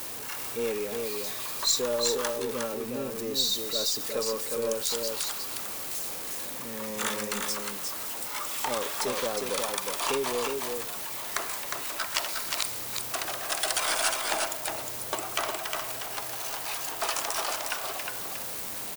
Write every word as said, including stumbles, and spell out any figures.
area. area. So, so we're gonna remove this plastic cover first, and oh, take out the cable.